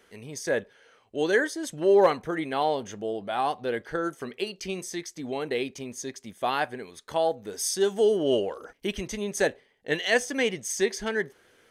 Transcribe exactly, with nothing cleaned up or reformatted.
And he said, well, there's this war I'm pretty knowledgeable about that occurred from eighteen sixty-one to eighteen sixty-five, and it was called the Civil War. He continued and said, an estimated six hundred